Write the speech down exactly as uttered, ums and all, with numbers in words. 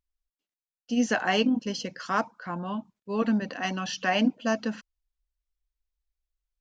Diese eigentliche Grabkammer wurde mit einer Steinplatte